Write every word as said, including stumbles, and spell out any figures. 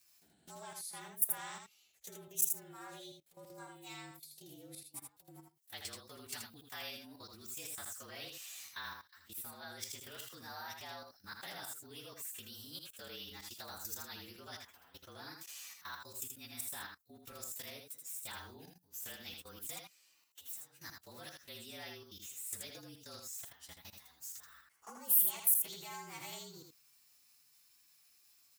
nová šanca, ktorú by sme mali podľa mňa vždy využiť naplno. Takže odporúčam Utajenú od Lucie Saskovej a aby som vás ešte trošku nalákal na pre vás úryvok z knihy, ktorý načítala Zuzana Jurigová-Krajková a ocitneme sa uprostred vzťahu ústrednej dvojice, keď sa už na povrch predierajú ich svedomito strážené tajomstvá. O mesiac pridal na vejník.